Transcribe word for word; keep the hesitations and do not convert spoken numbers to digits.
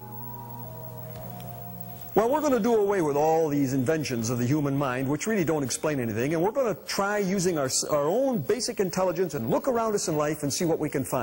Well, we're going to do away with all these inventions of the human mind, which really don't explain anything, and we're going to try using our, our own basic intelligence and look around us in life and see what we can find.